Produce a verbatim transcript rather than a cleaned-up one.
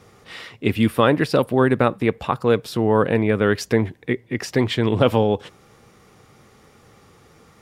If you find yourself worried about the apocalypse or any other extin- extinction level